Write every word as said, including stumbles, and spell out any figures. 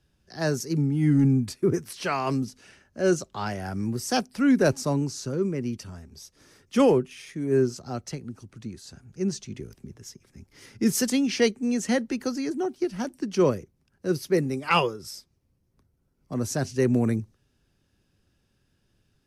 as immune to its charms as I am. We've sat through that song so many times. George, who is our technical producer, in the studio with me this evening, is sitting shaking his head because he has not yet had the joy of spending hours on a Saturday morning